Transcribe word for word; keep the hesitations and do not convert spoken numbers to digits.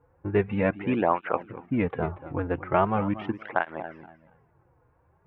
The V I P lounge of the theatre when the drama reaches its climax.